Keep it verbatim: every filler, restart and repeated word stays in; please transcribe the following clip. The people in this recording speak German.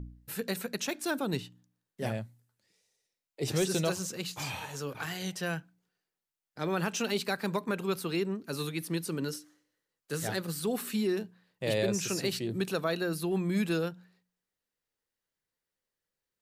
Er, er checkt's einfach nicht. Ja. ja. Ich das möchte ist, noch. Das ist echt, also, Alter. Aber man hat schon eigentlich gar keinen Bock mehr drüber zu reden. Also, so geht's mir zumindest. Das ja. ist einfach so viel. Ja, ich ja, bin schon echt viel. mittlerweile so müde.